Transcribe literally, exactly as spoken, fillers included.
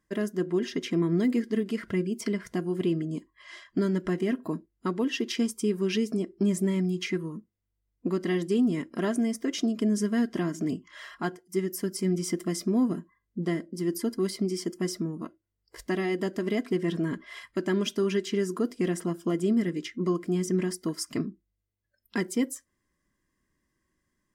Гораздо больше, чем о многих других правителях того времени, но на поверку о большей части его жизни не знаем ничего. Год рождения разные источники называют разный, от девятьсот семьдесят восьмого до девятьсот восемьдесят восьмого. Вторая дата вряд ли верна, потому что уже через год Ярослав Владимирович был князем ростовским. Отец